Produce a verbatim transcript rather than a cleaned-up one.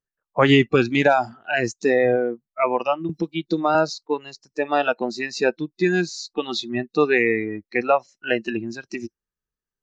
Oye, pues mira, este, abordando un poquito más con este tema de la conciencia, ¿tú tienes conocimiento de qué es la, la inteligencia artificial?